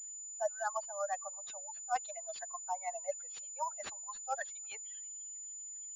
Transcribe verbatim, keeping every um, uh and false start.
Saludamos ahora con mucho gusto a quienes nos acompañan en el presidium. Es un gusto recibir